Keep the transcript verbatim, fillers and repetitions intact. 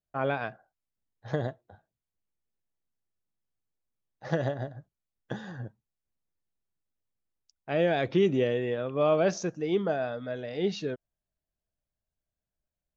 معلقة. ايوه اكيد يعني، هو بس تلاقيه ما ما لاقيش.